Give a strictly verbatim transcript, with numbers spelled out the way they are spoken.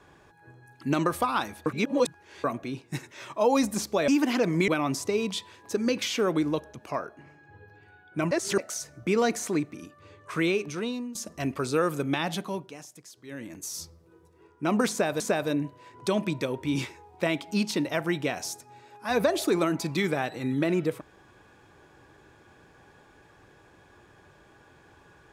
Number five, grumpy. Always display. Even had a mirror went on stage to make sure we looked the part. Number six, be like Sleepy. Create dreams and preserve the magical guest experience. Number seven, seven, don't be dopey. Thank each and every guest. I eventually learned to do that in many different